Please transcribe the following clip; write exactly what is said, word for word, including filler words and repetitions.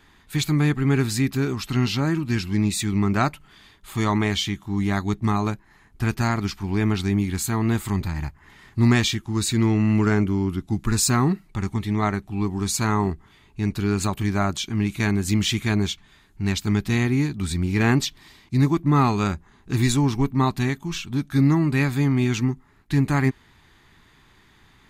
Fez também a primeira visita ao estrangeiro desde o início do mandato. Foi ao México e à Guatemala tratar dos problemas da imigração na fronteira. No México assinou um memorando de cooperação para continuar a colaboração entre as autoridades americanas e mexicanas nesta matéria dos imigrantes, e na Guatemala avisou os guatemaltecos de que não devem mesmo tentarem